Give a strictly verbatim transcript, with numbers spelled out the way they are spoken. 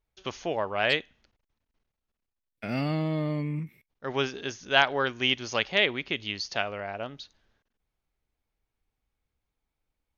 before, right? Um. Or was is that where Lead was like, hey, we could use Tyler Adams?